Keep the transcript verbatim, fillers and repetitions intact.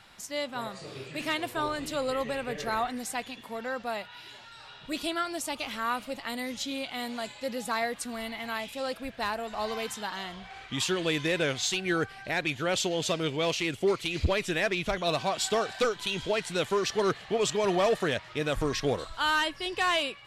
Um, we kind of fell into a little bit of a drought in the second quarter, but we came out in the second half with energy and like the desire to win, and I feel like we battled all the way to the end. You certainly did. A senior Abby Dressel on something as well. She had fourteen points. And Abby, you talk about the hot start, thirteen points in the first quarter. What was going well for you in that first quarter? Uh, I think I